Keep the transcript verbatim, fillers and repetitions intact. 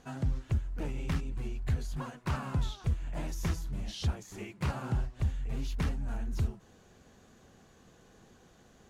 Baby, küss mein Arsch, es ist mir scheißegal, ich bin ein Super.